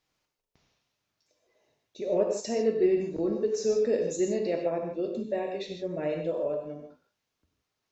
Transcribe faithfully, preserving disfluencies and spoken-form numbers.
Die Ortsteile bilden Wohnbezirke im Sinne der baden-württembergischen Gemeindeordnung.